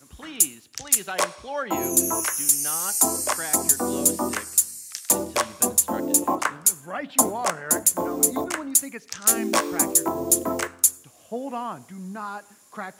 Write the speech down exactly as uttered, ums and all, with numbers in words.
Please, please, I implore you, do not crack your glow stick until you've been instructed to. Right you are, Eric. You know, even when you think it's time to crack your glow stick, hold on. Do not crack the